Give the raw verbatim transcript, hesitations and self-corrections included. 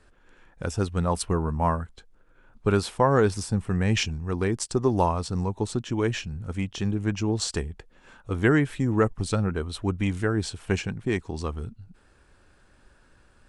as has been elsewhere remarked, but as far as this information relates to the laws and local situation of each individual state, a very few representatives would be very sufficient vehicles of it.